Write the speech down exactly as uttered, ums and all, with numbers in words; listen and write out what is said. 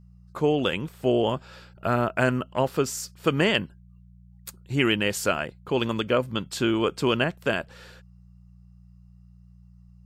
calling for uh, an office for men here in S A, calling on the government to uh, to enact that.